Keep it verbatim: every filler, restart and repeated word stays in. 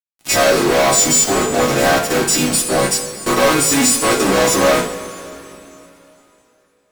Tyler Ross, who scored more than half their team's points. Regardless, he spread the Ross around.